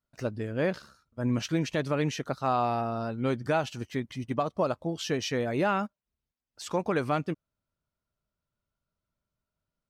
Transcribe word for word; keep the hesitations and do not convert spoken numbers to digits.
לדרך, ואני משלים שני דברים שככה לא הדגשת, וכשדיברת פה על הקורס ש- שהיה, אז קודם כל הבנתם